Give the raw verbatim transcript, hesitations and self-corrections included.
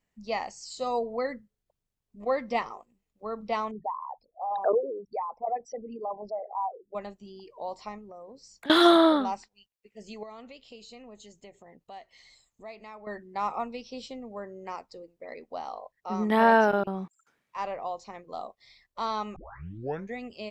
Yes, so we're we're down. We're down bad. Um, Oh. yeah, productivity levels are at one of the all-time lows, except for last week because you were on vacation, which is different. But right now we're not on vacation. We're not doing very well. Um, productivity No. is at an all-time low. Um, wondering if